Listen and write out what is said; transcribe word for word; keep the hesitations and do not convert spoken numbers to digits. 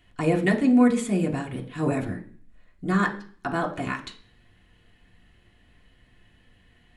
I have nothing more to say about it, however. Not about that.